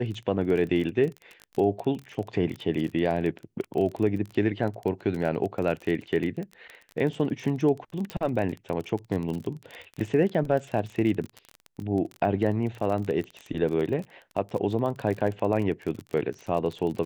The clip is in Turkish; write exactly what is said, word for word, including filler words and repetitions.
hiç bana göre değildi. O okul çok tehlikeliydi. Yani o okula gidip gelirken korkuyordum, yani o kadar tehlikeliydi. En son üçüncü okulum tam benlikti ama çok memnundum. Lisedeyken ben serseriydim. Bu ergenliğin falan da etkisiyle böyle. Hatta o zaman kaykay falan yapıyorduk böyle sağda solda